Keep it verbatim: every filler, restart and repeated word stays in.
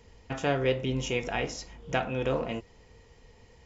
matcha red bean shaved ice, duck noodle, and